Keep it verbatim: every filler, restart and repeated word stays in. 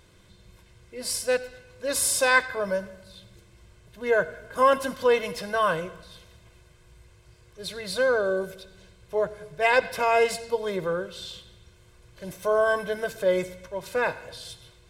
is that this sacrament that we are contemplating tonight is reserved for baptized believers confirmed in the faith professed.